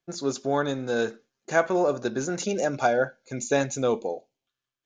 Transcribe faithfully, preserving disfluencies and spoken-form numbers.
Constans was born in the capital of the Byzantine Empire, Constantinople.